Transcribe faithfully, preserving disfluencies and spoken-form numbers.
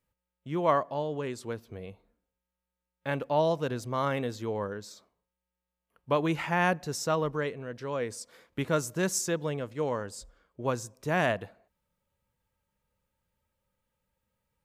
You are always with me, and all that is mine is yours. But we had to celebrate and rejoice because this sibling of yours was dead